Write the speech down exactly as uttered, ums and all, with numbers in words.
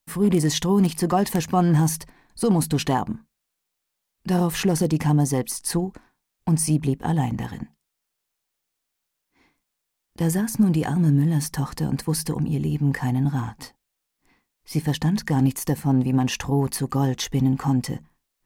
früh dieses Stroh nicht zu Gold versponnen hast, so musst du sterben.« Darauf schloss er die Kammer selbst zu, und sie blieb allein darin. Da saß nun die arme Müllerstochter und wusste um ihr Leben keinen Rat. Sie verstand gar nichts davon, wie man Stroh zu Gold spinnen konnte,